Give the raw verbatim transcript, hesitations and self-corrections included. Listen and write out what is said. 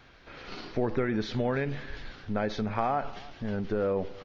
four thirty this morning, nice and hot, and uh,